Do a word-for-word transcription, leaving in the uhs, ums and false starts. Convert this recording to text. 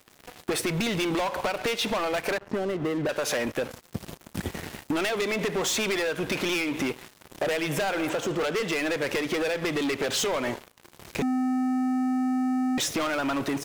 Questi building block partecipano alla creazione del data center. Non è ovviamente possibile da tutti i clienti realizzare un'infrastruttura del genere perché richiederebbe delle persone che gestionano la manutenzione